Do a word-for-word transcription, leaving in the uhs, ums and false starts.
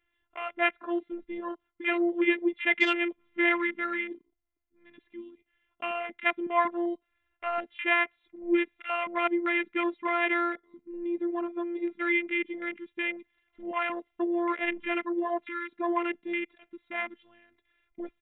Uh, that's Colson's deal. We, got, we, we check in on him very, very minusculely. Uh, Captain Marvel uh, chats with uh, Robbie Reyes' Ghost Rider. Neither one of them is very engaging or interesting. While Thor and Jennifer Walters go on a date at the Savage Land, where